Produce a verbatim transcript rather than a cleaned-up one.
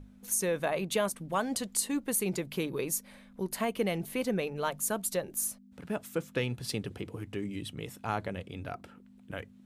survey, just one to two percent of Kiwis will take an amphetamine-like substance. But about fifteen percent of people who do use meth are going to end up, you know,